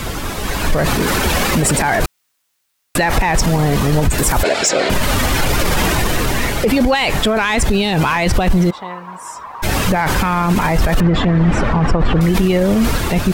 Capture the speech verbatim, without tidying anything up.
in this entire episode. That past one, and what was the top of the episode? If you're black, join I S B M, I S Black Musicians dot com, I S Black Musicians on social media. Thank you